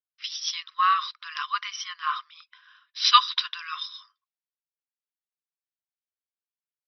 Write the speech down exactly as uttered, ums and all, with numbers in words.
officiers noirs de la Rhodesian Army sortent de leur rang.